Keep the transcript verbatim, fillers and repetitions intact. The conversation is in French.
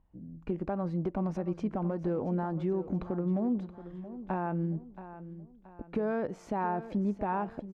quelque part dans une dépendance affective, en mode on a un duo contre le monde, euh, que ça finit par